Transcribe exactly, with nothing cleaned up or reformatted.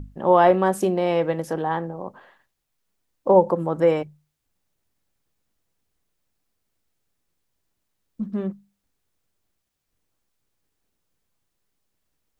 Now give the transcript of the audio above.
¿O hay más cine venezolano o como de... Ujú.